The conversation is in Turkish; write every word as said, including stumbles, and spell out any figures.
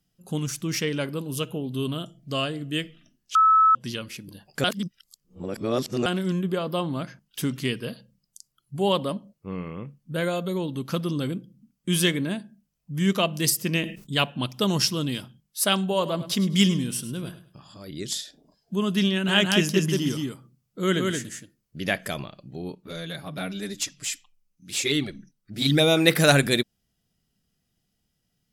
konuştuğu şeylerden uzak olduğuna dair bir diyeceğim şimdi. Bir tane ünlü bir adam var Türkiye'de. Bu adam Hı. beraber olduğu kadınların üzerine büyük abdestini yapmaktan hoşlanıyor. Sen bu adam kim bilmiyorsun değil mi? Hayır. Bunu dinleyen herkes, herkes de biliyor. biliyor. Öyle, Öyle düşün. düşün. Bir dakika ama bu böyle haberleri çıkmış bir şey mi? Bilmemem ne kadar garip.